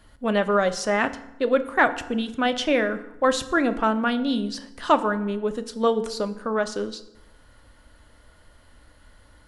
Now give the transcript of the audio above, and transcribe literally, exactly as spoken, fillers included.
Whenever I sat, it would crouch beneath my chair, or spring upon my knees, covering me with its loathsome caresses.